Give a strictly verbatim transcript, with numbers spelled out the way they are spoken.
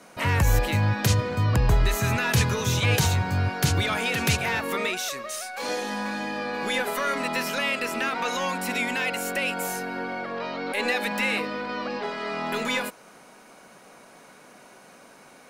Asking. This is not negotiation. We are here to make affirmations. We affirm that this land does not belong to the United States. It never did. And we affirm